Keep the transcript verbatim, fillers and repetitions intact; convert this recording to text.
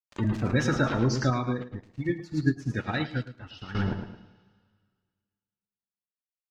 in verbesserter Ausgabe mit vielen Zusätzen bereichert erscheinen.